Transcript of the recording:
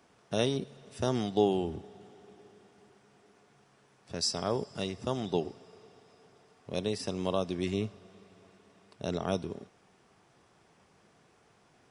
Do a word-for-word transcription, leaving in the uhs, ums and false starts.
أي فامضوا، فاسعوا أي فامضوا، وليس المراد به العدو.